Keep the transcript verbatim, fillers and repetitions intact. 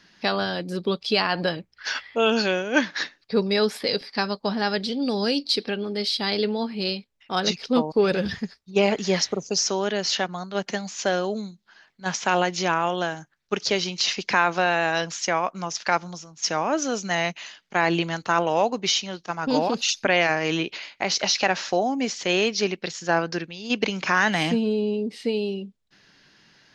aquela desbloqueada. Aham. Que o meu, eu ficava, acordava de noite pra não deixar ele morrer. Olha De que loucura. fome. E, é- e as professoras chamando atenção na sala de aula, porque a gente ficava ansio... nós ficávamos ansiosas, né, para alimentar logo o bichinho do Tamagotchi, para ele, acho, acho que era fome, sede, ele precisava dormir e brincar, né? Sim, sim.